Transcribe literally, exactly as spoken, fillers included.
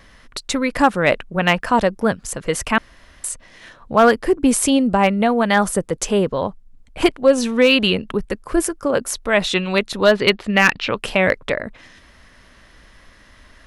to recover it when I caught a glimpse of his countenance. While it could be seen by no one else at the table, it was radiant with the quizzical expression which was its natural character.